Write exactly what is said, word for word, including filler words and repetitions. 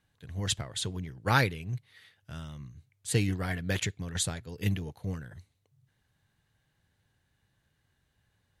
than horsepower. So when you're riding, um, say you ride a metric motorcycle into a corner,